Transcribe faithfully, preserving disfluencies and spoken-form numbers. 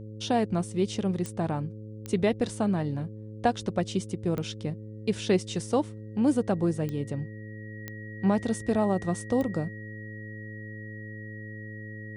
Приглашает нас вечером в ресторан. Тебя персонально, так что почисти перышки, и в шесть часов мы за тобой заедем. Мать распирала от восторга.